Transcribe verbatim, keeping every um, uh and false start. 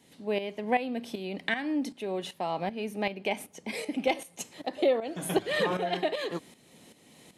with Ray McCune and George Farmer, who's made a guest guest appearance.